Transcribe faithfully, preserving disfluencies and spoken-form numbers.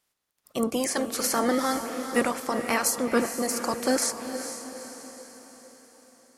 In diesem Zusammenhang wird auch vom ersten Bündnis Gottes